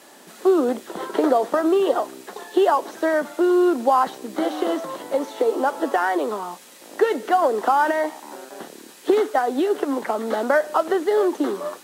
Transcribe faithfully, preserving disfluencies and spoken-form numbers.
food can go for a meal. He helps serve food, wash the dishes, and straighten up the dining hall. Good going, Connor. Here's how you can become a member of the Zoom team.